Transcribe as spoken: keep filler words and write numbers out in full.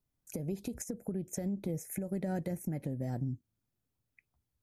der wichtigste Produzent des Florida Death Metal werden.